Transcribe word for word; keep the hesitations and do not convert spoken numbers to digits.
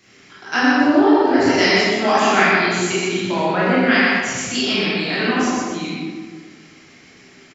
Um, the one website that I used to watch right is sixty four, but then right sixty end already. I don't know what's sixty.